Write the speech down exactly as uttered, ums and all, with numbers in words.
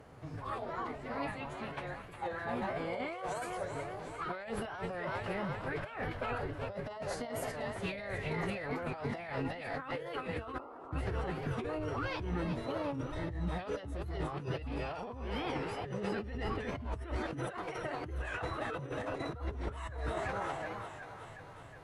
Where is the other two? Right there. But that's just here and here. What about there and there? Probably like go. What? I hope this is on video. It is. It's a minute.